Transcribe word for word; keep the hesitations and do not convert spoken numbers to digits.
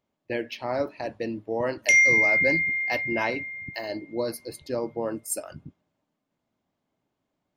Their child had been born at eleven at night and was a stillborn son.